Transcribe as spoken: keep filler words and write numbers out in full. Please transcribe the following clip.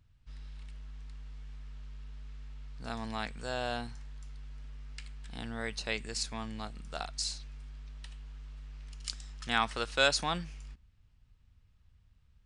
that one like there, and rotate this one like that. Now for the first one,